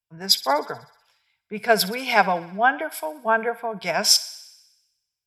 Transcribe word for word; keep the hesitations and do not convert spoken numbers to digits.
on this program, because we have a wonderful, wonderful guest